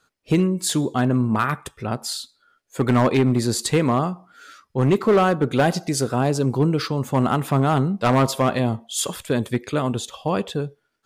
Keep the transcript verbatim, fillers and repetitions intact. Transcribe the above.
hin zu einem Marktplatz für genau eben dieses Thema. Und Nikolai begleitet diese Reise im Grunde schon von Anfang an. Damals war er Softwareentwickler und ist heute